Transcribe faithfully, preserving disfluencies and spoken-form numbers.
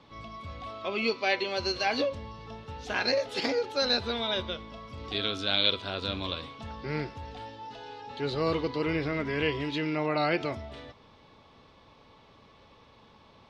अब यो पार्टीमा त दाजु साह्रै जाँगर चलेछ मलाई त। तेरो जाँगर थाहा छ मलाई। त्यो सहरको तरुनीसँग धेरै हिमचिम नबडा है त।